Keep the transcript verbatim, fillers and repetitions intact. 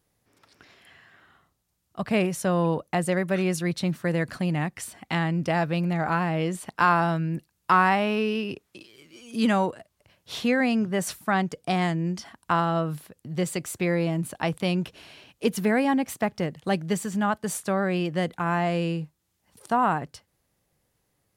Okay, so as everybody is reaching for their Kleenex and dabbing their eyes, um, I, you know, hearing this front end of this experience, I think it's very unexpected. Like, this is not the story that I thought